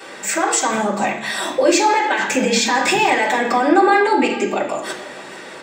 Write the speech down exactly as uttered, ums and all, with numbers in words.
Form সংগ্রহ করেন। ওই সময় প্রার্থীদের সাথে এলাকার গণ্যমান্য ব্যক্তিবর্গ